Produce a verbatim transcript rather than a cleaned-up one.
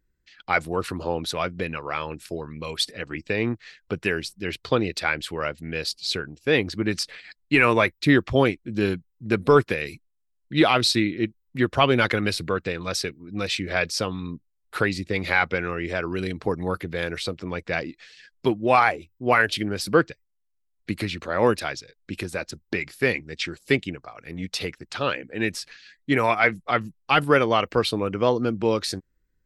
I've worked from home, so I've been around for most everything, but there's, there's plenty of times where I've missed certain things, but it's, you know, like to your point, the, the birthday, you obviously it, you're probably not going to miss a birthday unless it, unless you had some crazy thing happen or you had a really important work event or something like that. But why, why aren't you going to miss the birthday? Because you prioritize it, because that's a big thing that you're thinking about and you take the time. And it's, you know, I've, I've, I've read a lot of personal development books and